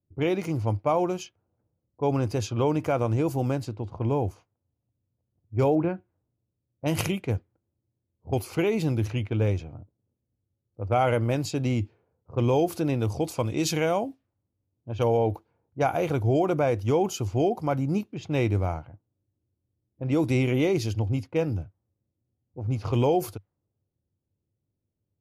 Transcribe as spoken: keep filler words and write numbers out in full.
prediking van Paulus komen in Thessalonica dan heel veel mensen tot geloof. Joden en Grieken. Godvrezende Grieken lezen we. Dat waren mensen die geloofden in de God van Israël. En zo ook ja, eigenlijk hoorden bij het Joodse volk, maar die niet besneden waren. En die ook de Heer Jezus nog niet kenden. Of niet geloofden.